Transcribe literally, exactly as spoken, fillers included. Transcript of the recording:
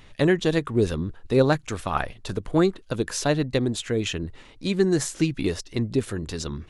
energetic rhythm, they electrify to the point of excited demonstration even the sleepiest indifferentism.